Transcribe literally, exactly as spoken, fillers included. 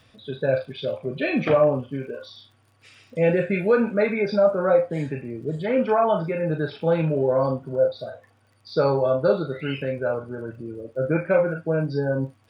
Just ask yourself, would James Rollins do this? And if he wouldn't, maybe it's not the right thing to do. Would James Rollins get into this flame war on the website? So um, those are the three things I would really do. A good cover that blends in,